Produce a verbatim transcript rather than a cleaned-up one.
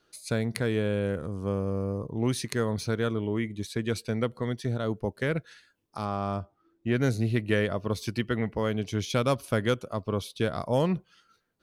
scénka je v Louis C K-ovom seriáli Louis, kde sedia stand-up komici, hrajú poker a jeden z nich je gay a proste typek mu povie niečo shut up faggot a proste a on